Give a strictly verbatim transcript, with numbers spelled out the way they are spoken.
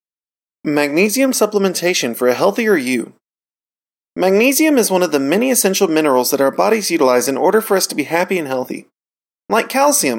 Magnesium supplementation for a healthier you. Magnesium is one of the many essential minerals that our bodies utilize in order for us to be happy and healthy. Like calcium,